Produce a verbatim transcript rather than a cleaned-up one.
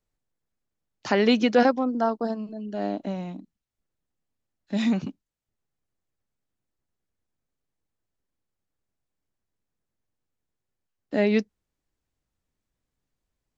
달리기도 해본다고 했는데, 예. 네, 유,